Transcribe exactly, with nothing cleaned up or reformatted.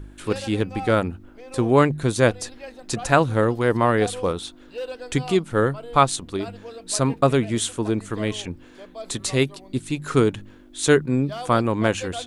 what he had begun, to warn Cosette, to tell her where Marius was, to give her, possibly, some other useful information, to take, if he could, certain final measures.